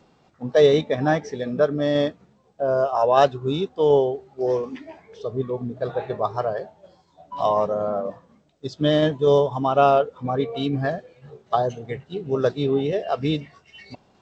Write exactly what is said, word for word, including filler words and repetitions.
उनका यही कहना है कि सिलेंडर में आवाज़ हुई तो वो सभी लोग निकल करके बाहर आए। और इसमें जो हमारा हमारी टीम है फायर ब्रिगेड की वो लगी हुई है। अभी